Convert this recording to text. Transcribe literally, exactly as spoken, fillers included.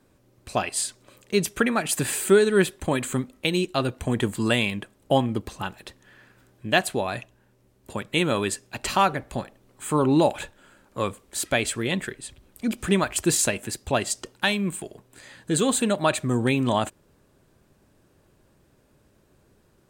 place. It's pretty much the furthest point from any other point of land on the planet. And that's why Point Nemo is a target point for a lot of space re-entries. It's pretty much the safest place to aim for. There's also not much marine life